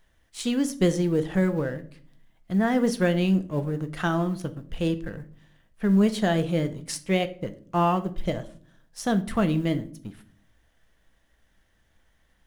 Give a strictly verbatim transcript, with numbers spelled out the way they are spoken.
She was busy with her work, and I was running over the columns of a paper from which I had extracted all the pith some twenty minutes before.